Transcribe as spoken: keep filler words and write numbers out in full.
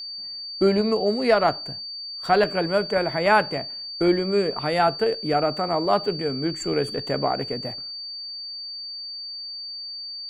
Ölümü o mu yarattı? Halakal mevte vel hayate. Ölümü, hayatı yaratan Allah'tır diyor Mülk suresinde Tebareke'de.